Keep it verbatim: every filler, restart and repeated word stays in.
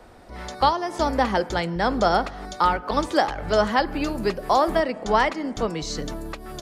Call us on the helpline number. Our counselor will help you with all the required information.